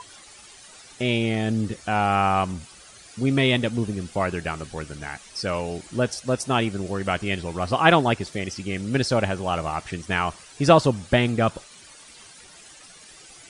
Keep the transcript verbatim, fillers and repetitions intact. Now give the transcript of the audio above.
and um, we may end up moving him farther down the board than that. So let's let's not even worry about D'Angelo Russell. I don't like his fantasy game. Minnesota has a lot of options now. He's also banged up